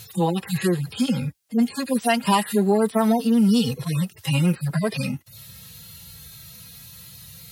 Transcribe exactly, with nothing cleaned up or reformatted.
walk with your routine, and two percent tax reward from what you need, like paying for parking.